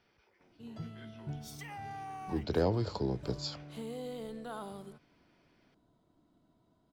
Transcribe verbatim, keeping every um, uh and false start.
Кудрявий хлопець.